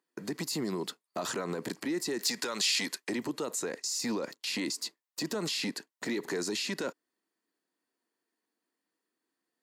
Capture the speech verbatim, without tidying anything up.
До пяти минут. Охранное предприятие «Титан Щит». Репутация, сила, честь. «Титан Щит». Крепкая защита